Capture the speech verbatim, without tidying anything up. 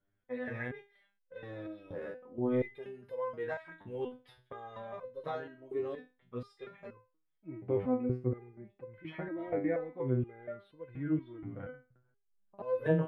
يعني. آه، وكان طبعا بيضحك موت، فقضيت عليه الموفي نايت، بس كان حلو. طبعا لسه ده مزيج. طب مفيش حاجة بقى ليها علاقة بالسوبر هيروز وال اه فينوم